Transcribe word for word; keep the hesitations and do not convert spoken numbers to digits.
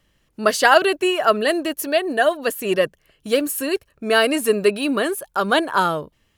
مشاورتی عملن دژ مےٚ نٔو بصیرت ییٚمہ سۭتۍ میانہ زندگی منٛز امن آو۔